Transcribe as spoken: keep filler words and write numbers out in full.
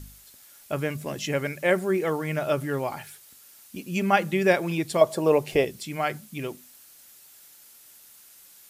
of influence you have in every arena of your life. You, you might do that when you talk to little kids. You might, you know,